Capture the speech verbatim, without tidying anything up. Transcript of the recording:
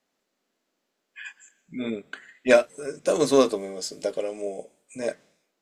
うん。いや、多分そうだと思います。だからもうね、